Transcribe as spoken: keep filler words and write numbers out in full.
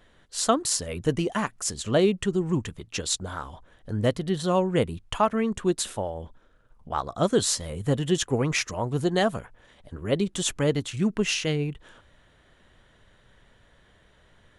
Some say that the axe is laid to the root of it just now, and that it is already tottering to its fall, while others say that it is growing stronger than ever, and ready to spread its upas shade